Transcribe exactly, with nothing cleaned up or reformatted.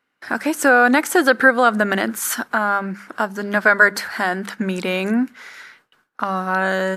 Okay, so next is approval of the minutes um, of the November tenth meeting. Uh,